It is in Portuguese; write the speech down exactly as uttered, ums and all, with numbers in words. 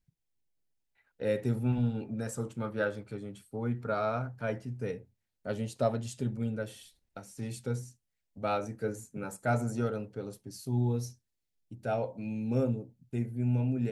É, teve um, nessa última viagem que a gente foi para Caetité. A gente estava distribuindo as, as cestas básicas nas casas e orando pelas pessoas e tal. Mano, teve uma mulher